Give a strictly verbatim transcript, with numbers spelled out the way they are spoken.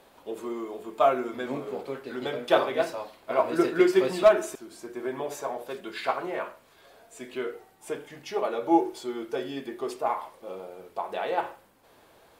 On veut, on veut pas le même, Donc pour toi, le, le même cadre égal. Alors le, le Technival, cet événement sert en fait de charnière. C'est que cette culture, elle a beau se tailler des costards euh, par derrière,